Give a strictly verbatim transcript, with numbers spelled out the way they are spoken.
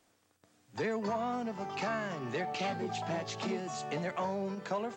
They're one of a kind, they're Cabbage Patch Kids in their own color.